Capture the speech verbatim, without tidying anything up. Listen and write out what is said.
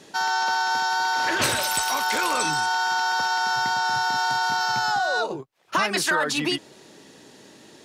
I'll kill him! Oh! Hi, Hi, Mister R G B.